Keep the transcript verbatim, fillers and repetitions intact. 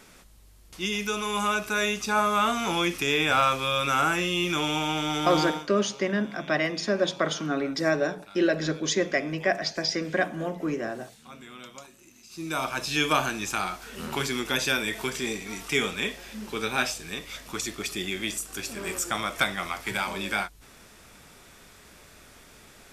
Els actors tenen aparença despersonalitzada i l'execució tècnica està sempre molt cuidada.死んだはちじゅうばんはんにさ、こうして昔はね、こうして手をね、こう出してね、こうしてこうして指としてね、捕まったんが負けだ、鬼だ。